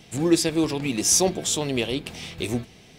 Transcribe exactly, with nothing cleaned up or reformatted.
Vous le savez, aujourd'hui, il est cent pour cent numérique et vous